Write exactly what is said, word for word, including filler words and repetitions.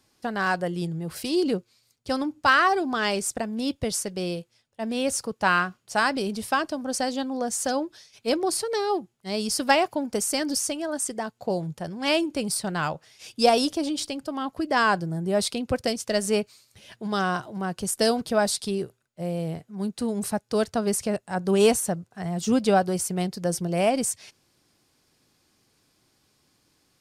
apaixonada ali no meu filho, que eu não paro mais para me perceber, para me escutar, sabe? E de fato é um processo de anulação emocional, né? Isso vai acontecendo sem ela se dar conta, não é intencional. E aí que a gente tem que tomar cuidado, Nanda. Eu acho que é importante trazer uma, uma questão que eu acho que é muito um fator, talvez, que adoeça, ajude ao adoecimento das mulheres,